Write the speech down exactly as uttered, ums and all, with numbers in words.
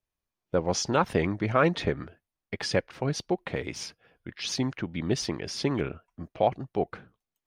There was nothing behind him, except for his bookcase, which seemed to be missing a single, important book.